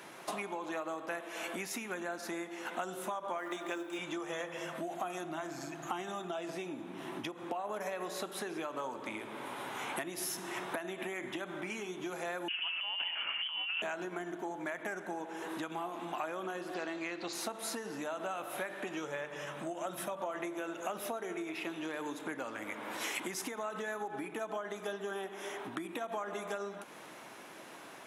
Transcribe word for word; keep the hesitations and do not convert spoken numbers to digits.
बहुत ज़्यादा होता है। इसी वजह से अल्फ़ा पार्टिकल की जो है वो आयोनाइज आयोनाइजिंग जो पावर है वो सबसे ज़्यादा होती है। यानी पेनिट्रेट जब भी जो है वो एलिमेंट को मैटर को जब हम आयोनाइज करेंगे तो सबसे ज़्यादा इफेक्ट जो है वो अल्फ़ा पार्टिकल अल्फ़ा रेडिएशन जो है वो उस पर डालेंगे। इसके बाद जो है वो बीटा पार्टिकल जो है बीटा पार्टिकल